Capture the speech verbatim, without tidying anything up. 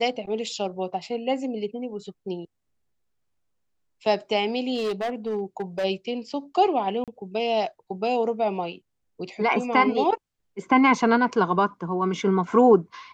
تبدأي تعملي الشربات عشان لازم الاتنين يبقوا سخنين. فبتعملي برضو كوبايتين سكر وعليهم كوباية كوباية وربع مية لا وتحطيهم على استني النار. استني عشان انا اتلخبطت. هو مش المفروض